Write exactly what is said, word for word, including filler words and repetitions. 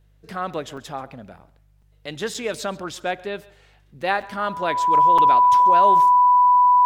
complex we're talking about. And just so you have some perspective, that complex would hold about twelve